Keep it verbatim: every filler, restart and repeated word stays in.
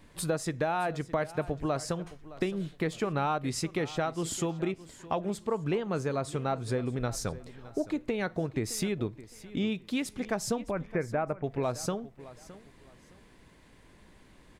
da cidade, parte da população tem questionado e se queixado sobre alguns problemas relacionados à iluminação. O que tem acontecido e que explicação pode ser dada à população?